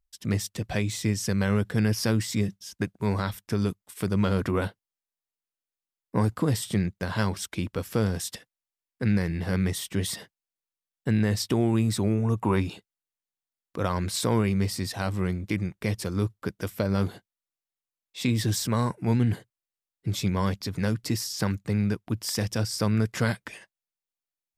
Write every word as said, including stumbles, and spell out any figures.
Mister Pace's American associates that will have to look for the murderer. I questioned the housekeeper first, and then her mistress, and their stories all agree. But I'm sorry Missus Havering didn't get a look at the fellow. She's a smart woman, and she might have noticed something that would set us on the track.